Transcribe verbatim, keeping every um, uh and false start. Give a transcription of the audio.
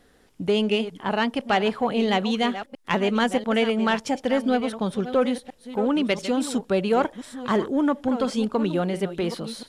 Dengue, arranque parejo en la vida, además de poner en marcha tres nuevos consultorios con una inversión superior al uno punto cinco millones de pesos.